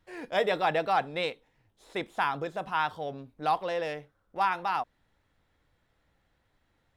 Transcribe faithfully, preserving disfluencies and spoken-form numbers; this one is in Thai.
เอ้ยเดี๋ยวก่อนเดี๋ยวก่อนนี่สิบสามพฤษภาคมล็อกเลยเลยว่างเปล่า